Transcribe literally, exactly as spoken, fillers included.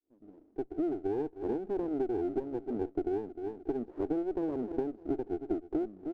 특히 이제 다른 사람들의 의견 같은 것들은 조금 다정해달라는 그런 취지가 될 수 있고